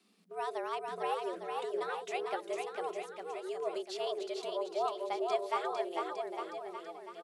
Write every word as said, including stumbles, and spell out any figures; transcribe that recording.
Brother, I pray you do not drink of this, you will be changed into a wolf and devour me.